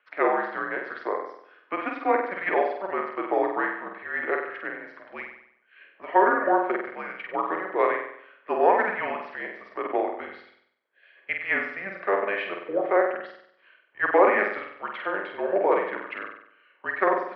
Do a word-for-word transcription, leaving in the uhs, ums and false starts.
calories during exercise, but physical activity also promotes metabolic rate for a period after training is complete. The harder and more effectively that you work on your body, the longer that you will experience this metabolic boost. A P O C is a combination of four factors. Your body has to return to normal body temperature, reconstitute